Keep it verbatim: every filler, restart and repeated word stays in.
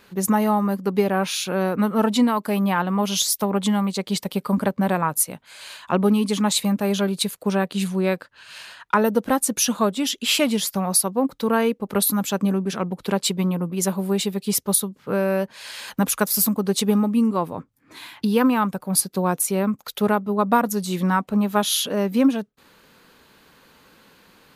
znajomych, dobierasz, no rodzinę okej, okay, nie, ale możesz z tą rodziną mieć jakieś takie konkretne relacje. Albo nie idziesz na święta, jeżeli cię wkurza jakiś wujek, ale do pracy przychodzisz i siedzisz z tą osobą, której po prostu na przykład nie lubisz, albo która ciebie nie lubi i zachowuje się w jakiś sposób, yy, na przykład w stosunku do ciebie mobbingowo. I ja miałam taką sytuację, która była bardzo dziwna, ponieważ yy, wiem, że